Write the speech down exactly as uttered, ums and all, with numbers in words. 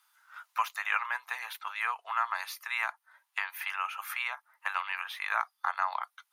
Posteriormente estudió una maestría en filosofía en la Universidad Anáhuac.